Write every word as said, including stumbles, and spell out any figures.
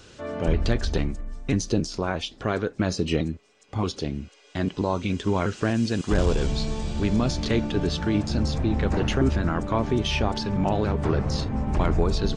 by texting, instant slash private messaging, posting, and blogging to our friends and relatives. We must take to the streets and speak of the truth in our coffee shops and mall outlets. Our voices